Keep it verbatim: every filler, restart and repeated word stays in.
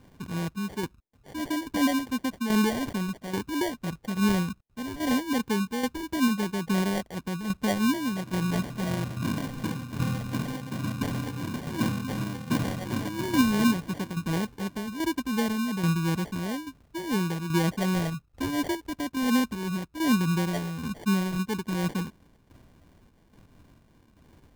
musik. Suasana pada episode sembilan belas sama sekali tidak tercermin. Orang-orang berkumpul tanpa menjaga jarak atau bahkan menggunakan masker. Ini masih setempat atau hari ketiga Ramadan di Yerusalem, lain dari biasanya. Kawasan kota Tiana terlihat terang benderang. Semalam itu di kawasan